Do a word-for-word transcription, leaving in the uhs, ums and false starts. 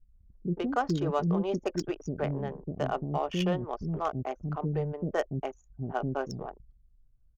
Because she was only six weeks pregnant, the abortion was not as complimented as her first one.